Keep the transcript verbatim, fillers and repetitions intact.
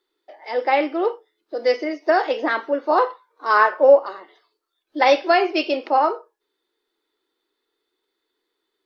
alkyl group. So this is the example for R O R. Likewise, we can form